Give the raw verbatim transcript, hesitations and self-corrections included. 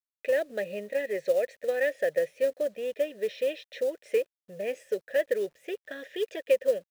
Club Mahindra resorts द्वारा सदस्यों को दी गई विशेष छूट से मैं सुखद रूप से काफी चकित हूँ।